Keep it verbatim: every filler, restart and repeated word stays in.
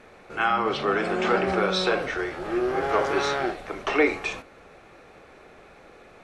Now, as we're in the twenty-first century, we've got this complete